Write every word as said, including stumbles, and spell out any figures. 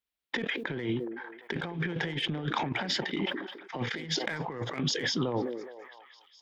Typically, the computational complexity of these algorithms is low.